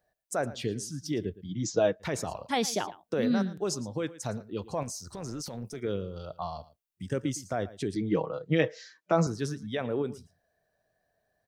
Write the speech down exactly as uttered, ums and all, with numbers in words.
占全世界的比例实在太少了，太小。对，嗯、那为什么会产有矿石？矿石是从这个啊、呃、比特币时代就已经有了，因为当时就是一样的问题，